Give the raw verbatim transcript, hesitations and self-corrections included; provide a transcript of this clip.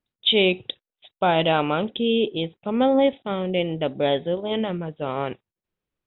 Checked spider monkey is commonly found in the Brazilian Amazon.